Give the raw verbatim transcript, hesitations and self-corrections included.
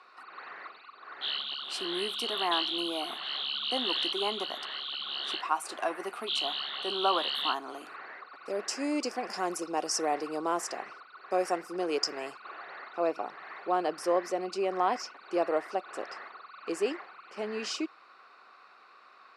She moved it around in the air, then looked at the end of it. She passed it over the creature, then lowered it finally. There are two different kinds of matter surrounding your master, both unfamiliar to me. However, one absorbs energy and light, the other reflects it. Izzy, can you shoot?